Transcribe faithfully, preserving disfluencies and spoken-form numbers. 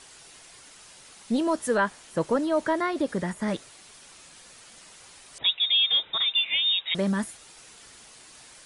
荷物はそこに置かないでください。食べます。